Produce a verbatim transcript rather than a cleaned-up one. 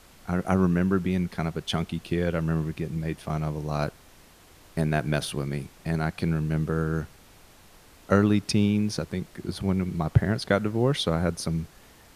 I, I remember being kind of a chunky kid. I remember getting made fun of a lot, and that messed with me. And I can remember early teens, I think is when my parents got divorced, so I had some